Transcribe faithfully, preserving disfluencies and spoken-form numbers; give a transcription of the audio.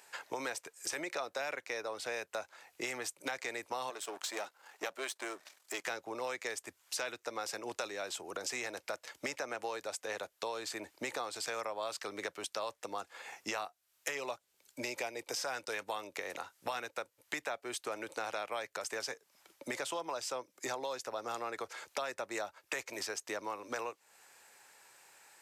Mun mielestä se, mikä on tärkeää, on se, että ihmiset näkee niitä mahdollisuuksia ja pystyy ikään kuin oikeasti säilyttämään sen uteliaisuuden siihen, että mitä me voitaisiin tehdä toisin, mikä on se seuraava askel, mikä pystytään ottamaan ja ei olla niinkään niiden sääntöjen vankeina, vaan että pitää pystyä nyt nähdään raikkaasti ja se, mikä suomalaisissa on ihan loistavaa, mehän on niin kuin taitavia teknisesti ja meillä on